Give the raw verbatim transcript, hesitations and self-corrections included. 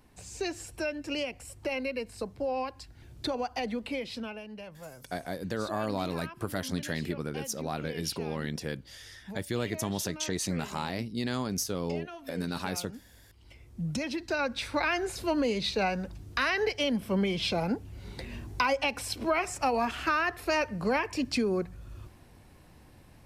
consistently extended its support to our educational endeavors. I, I, there so are a lot of like professionally trained people that it's a lot of it is goal oriented. I feel like it's almost like chasing the high, you know, and so and then the high start. Digital transformation and information. I express our heartfelt gratitude